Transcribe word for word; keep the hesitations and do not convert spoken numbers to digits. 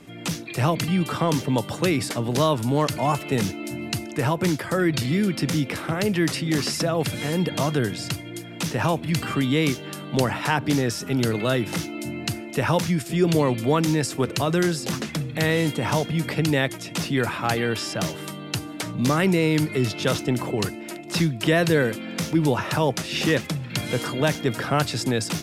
to help you come from a place of love more often, to help encourage you to be kinder to yourself and others, to help you create more happiness in your life, to help you feel more oneness with others, and to help you connect to your higher self. My name is Justin Court. Together, we will help shift the collective consciousness